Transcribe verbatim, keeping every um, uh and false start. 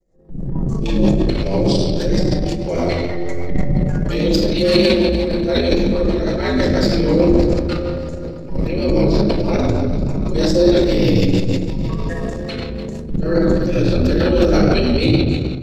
Voy a hacer aquí.